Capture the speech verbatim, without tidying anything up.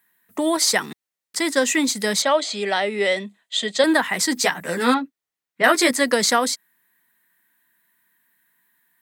多想，这则讯息的消息来源是真的还是假的呢？了解这个消息